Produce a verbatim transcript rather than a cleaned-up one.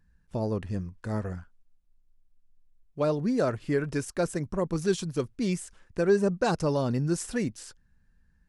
Followed him Gara. While we are here discussing propositions of peace, there is a battle on in the streets.